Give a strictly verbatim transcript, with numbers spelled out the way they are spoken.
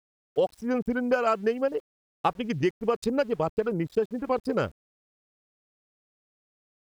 Oxygen cylinder আর নেই মানে? আপনি কি দেখতে পাচ্ছেন না যে বাচ্চাটা নিঃশ্বাস নিতে পারছে না?